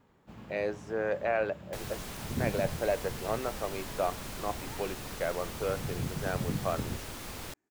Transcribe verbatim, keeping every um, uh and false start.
Ez el ez ez meg lehet feleltetni annak, ami itt a napi politikában történik az elmúlt harminc